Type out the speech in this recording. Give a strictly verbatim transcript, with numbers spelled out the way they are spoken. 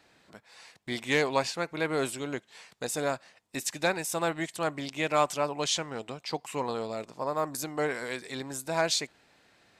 Bilgiye ulaşmak bile bir özgürlük. Mesela eskiden insanlar büyük ihtimal bilgiye rahat rahat ulaşamıyordu. Çok zorlanıyorlardı falan ama bizim böyle e, elimizde her şey